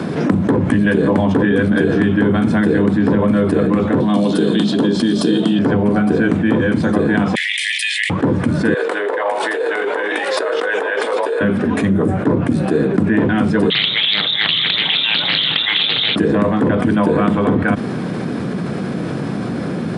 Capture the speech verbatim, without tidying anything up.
Une lettre orange T M S V deux vingt-cinq zéro six zéro neuf Apollo quatre-vingt-onze F I C D C C I zéro vingt-sept D F cinquante et un seize deux quarante-huit deux deux X H L L soixante-neuf King of T un zéro zéro vingt-quatre vingt soixante-quinze